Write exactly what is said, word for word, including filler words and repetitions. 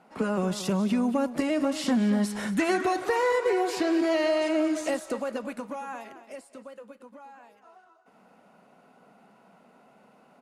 Close, show you what devotion is. Deeper than the ocean is. It's the way that we can ride. It's the way that we can ride.